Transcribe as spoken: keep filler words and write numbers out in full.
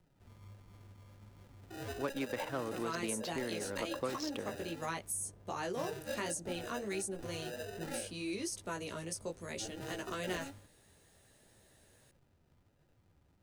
What you beheld was the interior of a cloister. Common property rights bylaw has been unreasonably refused by the Owners Corporation, an owner